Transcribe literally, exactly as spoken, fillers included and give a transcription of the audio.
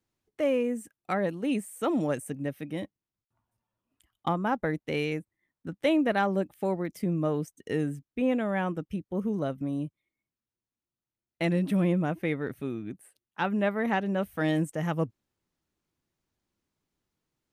Days are at least somewhat significant. On my birthdays, the thing that I look forward to most is being around the people who love me and enjoying my favorite foods. I've never had enough friends to have a